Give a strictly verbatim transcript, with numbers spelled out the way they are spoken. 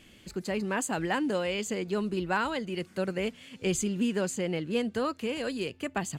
Escucháis más hablando, es Jon Bilbao, el director de eh, Silbidos en el viento, que, oye, ¿qué pasa?